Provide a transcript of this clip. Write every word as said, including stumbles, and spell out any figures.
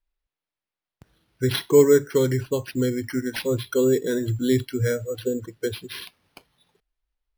Discovered through the fox may be treated surgically and is believed to have authentic basis.